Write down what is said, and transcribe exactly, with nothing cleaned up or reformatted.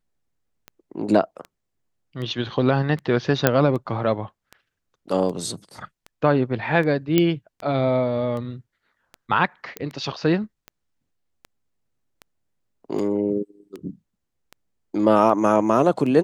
لا. مش بيدخل لها النت، بس هي شغالة بالكهرباء. اه بالظبط. طيب الحاجة دي آم، معاك انت شخصيا؟ مم، مع مع معانا كلنا.